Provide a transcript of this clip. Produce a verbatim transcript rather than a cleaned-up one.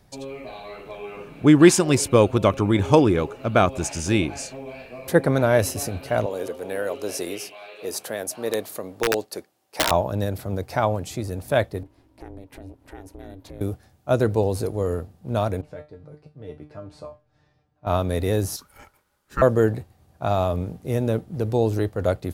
We recently spoke with Doctor Reed Holyoke about this disease. Trichomoniasis in cattle is a venereal disease. It's transmitted from bull to cow, and then from the cow, when she's infected, can be tra- transmitted to other bulls that were not infected but may become so. Um, it is harbored um, in the, the bull's reproductive